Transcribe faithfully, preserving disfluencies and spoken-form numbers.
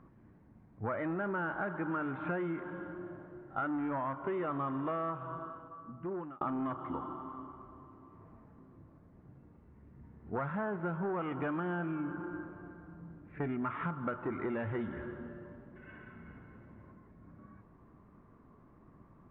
وإنما أجمل شيء أن يعطينا الله دون أن نطلب، وهذا هو الجمال في المحبة الإلهية.